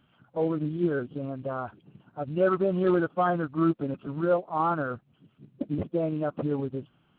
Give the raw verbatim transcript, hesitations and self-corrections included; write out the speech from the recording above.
over the years. And uh, I've never been here with a finer group, and it's a real honor to be standing up here with this